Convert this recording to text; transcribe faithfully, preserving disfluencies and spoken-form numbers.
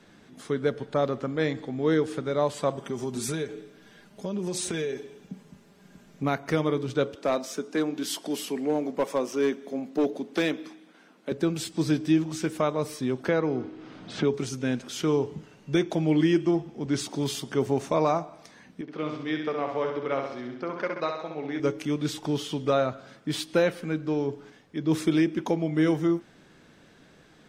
foi deputada também, como eu, federal, sabe o que eu vou dizer. Quando você, na Câmara dos Deputados, você tem um discurso longo para fazer com pouco tempo, aí tem um dispositivo que você fala assim, eu quero, senhor presidente, que o senhor dê como lido o discurso que eu vou falar e transmita na Voz do Brasil. Então, eu quero dar como lido aqui o discurso da Stephanie do, e do Felipe como meu, viu?